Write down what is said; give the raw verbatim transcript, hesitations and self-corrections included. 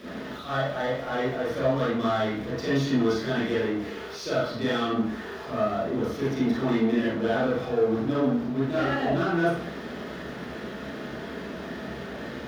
I, I, I felt like my attention was kind of getting sucked down, uh, you know, fifteen, twenty minute rabbit hole with no, with not, not enough